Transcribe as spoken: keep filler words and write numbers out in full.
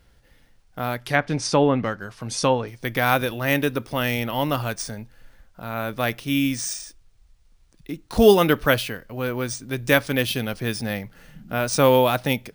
Uh, Captain Sullenberger from Sully, the guy that landed the plane on the Hudson, uh, like he's cool under pressure was the definition of his name. Uh, so I think